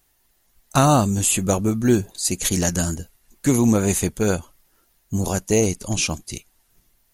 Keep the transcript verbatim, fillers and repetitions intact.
Ah ! monsieur Barbe-Bleue, s'écrie la Dinde, que vous m'avez fait peur ! Mouratet est enchanté.